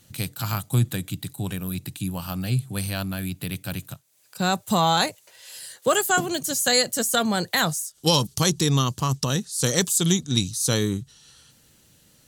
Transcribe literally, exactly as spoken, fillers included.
Ke kaha koutou ki te kōrero i te kiwaha nei, wehe anau i te reka reka. Ka pai. What if I wanted to say it to someone else? Well, pai tēnā pātai. So absolutely. So